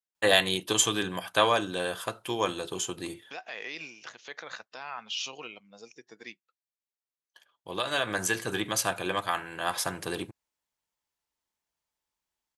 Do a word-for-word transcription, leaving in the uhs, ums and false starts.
يعني تقصد المحتوى اللي خدته والّا تقصد إيه؟ لأ، إيه الخ فكرة خدتها عن الشغل لمّا نزلت التدريب؟ والله أنا لمّا نزلت تدريب مثلًا هاكلمك عن أحسن تدريب